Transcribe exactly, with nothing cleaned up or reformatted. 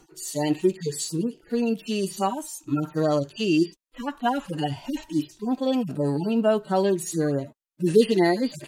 Sandwich with sweet cream cheese sauce, mozzarella cheese, topped off with a hefty sprinkling of a rainbow-colored syrup. The visionaries of